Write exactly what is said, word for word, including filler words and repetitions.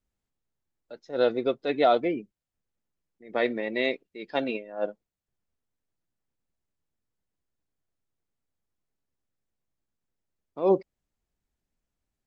अच्छा, रवि गुप्ता की आ गई। नहीं भाई, मैंने देखा नहीं है यार। ओके।